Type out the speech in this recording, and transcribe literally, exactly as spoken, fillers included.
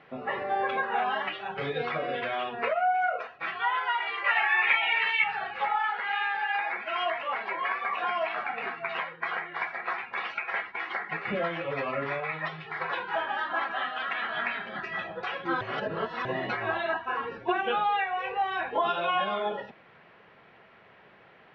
Can we just shut it down? Carrying a watermelon. One more, one more. One more.